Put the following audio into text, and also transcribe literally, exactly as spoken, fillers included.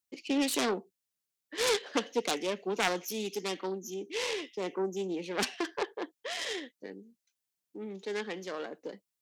就是像就感觉古早的记忆正在攻击，正在攻击你是吧？对，嗯，真的很久了，对。